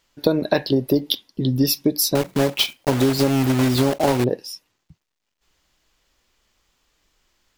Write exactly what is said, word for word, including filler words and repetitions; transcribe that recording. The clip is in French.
Burton Athletic, il dispute cinq matchs en deuxième division anglaise.